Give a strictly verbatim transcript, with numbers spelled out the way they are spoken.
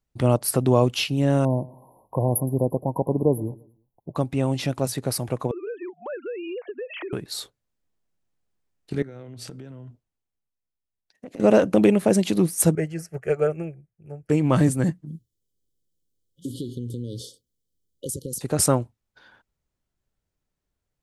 O campeonato estadual tinha correlação direta com a Copa do Brasil. O campeão tinha classificação para a Copa do Brasil. Isso. Que legal, eu não sabia não. É que agora também não faz sentido saber disso, porque agora não, não tem mais, né? O que que não tem mais? Essa classificação.